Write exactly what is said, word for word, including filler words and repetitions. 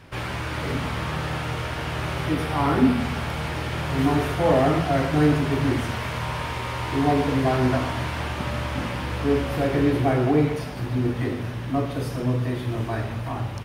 This arm and my forearm are at ninety degrees. We want them lined up. So I can use my weight to do it, not just the rotation of my arm.